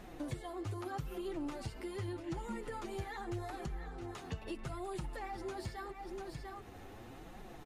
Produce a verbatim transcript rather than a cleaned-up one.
No chão tu afirmas que muito me ama, e com os pés no chão, no chão.